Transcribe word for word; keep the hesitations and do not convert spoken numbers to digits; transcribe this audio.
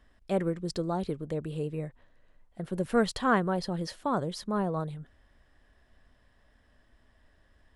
Edward was delighted with their behavior, and for the first time I saw his father smile on him.